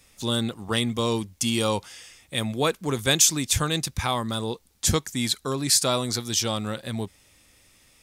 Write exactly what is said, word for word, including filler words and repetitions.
Flynn, Rainbow, Dio, and what would eventually turn into power metal took these early stylings of the genre and would